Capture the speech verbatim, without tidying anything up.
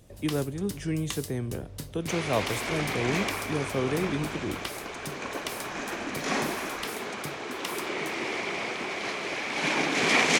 i l'abril, juny i setembre, tots els altres trenta-un i el febrer vint-i-vuit.